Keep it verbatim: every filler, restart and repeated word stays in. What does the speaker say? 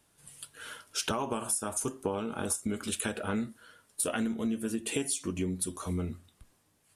Staubach sah Football als Möglichkeit an, zu einem Universitätsstudium zu kommen.